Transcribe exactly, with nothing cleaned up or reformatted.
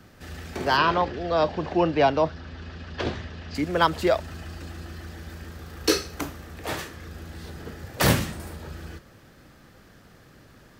Giá nó cũng khuôn khuôn tiền thôi. chín mươi lăm triệu.